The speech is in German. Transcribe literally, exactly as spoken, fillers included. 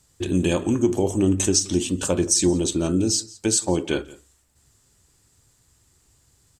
in der ungebrochenen christlichen Tradition des Landes bis heute.